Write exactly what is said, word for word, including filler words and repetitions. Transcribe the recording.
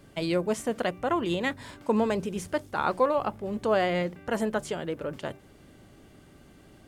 meglio queste tre paroline con momenti di spettacolo, appunto, e presentazione dei progetti.